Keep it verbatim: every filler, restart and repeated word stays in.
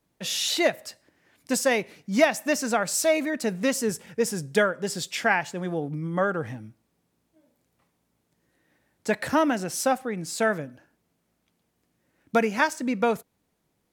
a shift to say, yes, this is our Savior, to this is, this is dirt, this is trash, then we will murder him. To come as a suffering servant. But he has to be both